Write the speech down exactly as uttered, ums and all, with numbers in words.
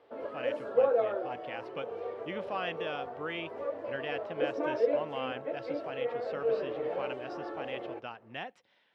Financial Plan podcast. But you can find uh, Bree and her dad, Tim Estes, online, Estes Financial Services. You can find them at estes financial dot net.